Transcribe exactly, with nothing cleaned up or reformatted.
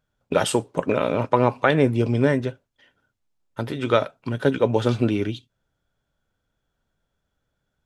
Nggak support, nggak ngapa-ngapain ya, diamin aja. Nanti juga mereka juga bosan sendiri.